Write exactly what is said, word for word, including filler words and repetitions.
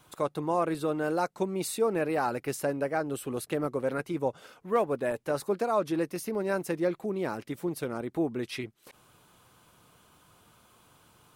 Scott Morrison, la commissione reale che sta indagando sullo schema governativo Robodebt ascolterà oggi le testimonianze di alcuni alti funzionari pubblici.